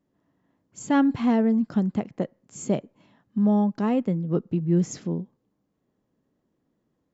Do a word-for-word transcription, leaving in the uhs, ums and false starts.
some parent contacted said more guidance would be useful